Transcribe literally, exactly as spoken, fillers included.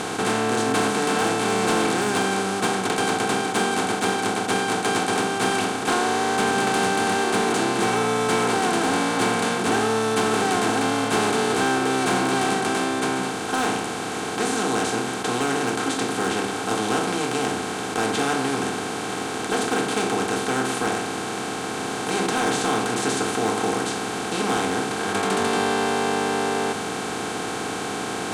consists of four chords: E minor,